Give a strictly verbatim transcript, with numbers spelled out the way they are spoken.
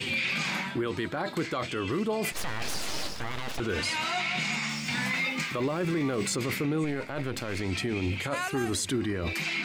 We'll be back with Doctor Rudolph for this. The lively notes of a familiar advertising tune cut through the studio.